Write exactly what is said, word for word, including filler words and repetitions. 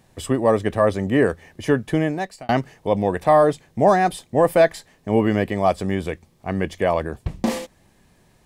Sweetwater's Guitars and Gear. Be sure to tune in next time. We'll have more guitars, more amps, more effects, and we'll be making lots of music. I'm Mitch Gallagher.